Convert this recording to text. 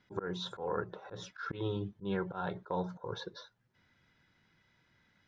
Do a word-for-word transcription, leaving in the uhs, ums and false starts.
Roversford has three nearby golf courses.